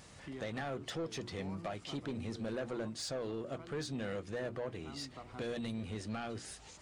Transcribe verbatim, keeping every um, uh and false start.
They now tortured him by keeping his malevolent soul a prisoner of their bodies, burning his mouth,